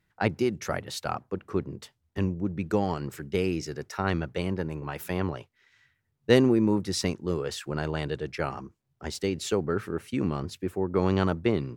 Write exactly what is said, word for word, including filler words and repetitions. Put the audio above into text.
I did try to stop, but couldn't, and would be gone for days at a time, abandoning my family. Then we moved to Saint Louis when I landed a job. I stayed sober for a few months before going on a binge